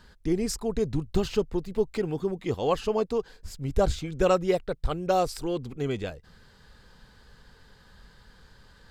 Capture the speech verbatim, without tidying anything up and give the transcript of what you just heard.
Tennis কোর্টে দুর্ধর্ষ প্রতিপক্ষের মুখোমুখি হওয়ার সময় তো স্মিতার শিরদাঁড়া দিয়ে একটা ঠাণ্ডা স্রোত নেমে যায়।